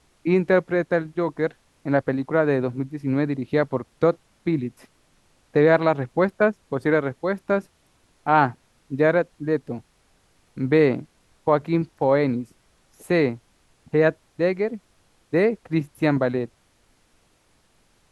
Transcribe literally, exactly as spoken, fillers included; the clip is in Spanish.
Interpreta el Joker en la película de dos mil diecinueve dirigida por Todd Phillips? Te voy a dar las respuestas, posibles respuestas. A. Jared Leto. B. Joaquín Phoenix. C. Heath Ledger. D. Christian Bale.